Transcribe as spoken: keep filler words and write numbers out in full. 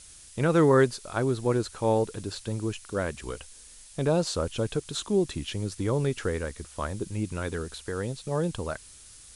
In other words, I was what is called a distinguished graduate, and as such I took to school teaching as the only trade I could find that need neither experience nor intellect.